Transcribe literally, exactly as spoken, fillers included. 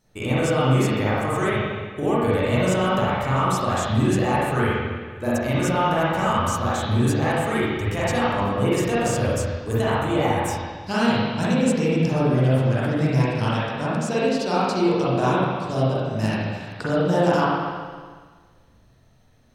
the Amazon Music app for free, or go to amazon.com slash news ad free. That's amazon.com slash news ad free to catch up on the latest episodes without the ads. Hi, my name is David Pellegrino from Everything Iconic, and I'm excited to talk to you about Club Med. Club Med